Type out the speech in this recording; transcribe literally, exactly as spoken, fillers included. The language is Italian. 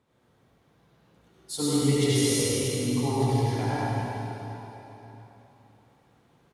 Sono invece sei gli incontri tra